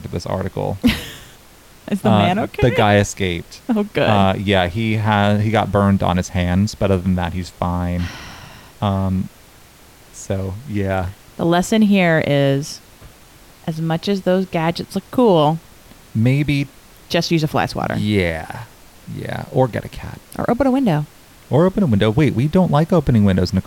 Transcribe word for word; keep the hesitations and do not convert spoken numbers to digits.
this article. Is the uh, man okay? The guy escaped. Oh, good. Uh, yeah, he had he got burned on his hands, but other than that, he's fine. Um, so yeah. The lesson here is, as much as those gadgets look cool, maybe just use a fly swatter. Yeah, yeah, or get a cat, or open a window, or open a window. Wait, we don't like opening windows, Nicole.